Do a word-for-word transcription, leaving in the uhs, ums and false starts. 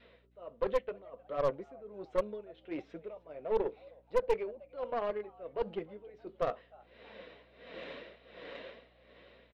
Budget ಅನ್ನ ಪ್ರಾರಂಭಿಸಿದರು ಸನ್ಮಾನ್ಯ ಶ್ರೀ ಸಿದ್ದರಾಮಯ್ಯನವರು. ಜೊತೆಗೆ ಉತ್ತಮ ಆಡಳಿತ ಬಗ್ಗೆ ವಿವರಿಸುತ್ತಾ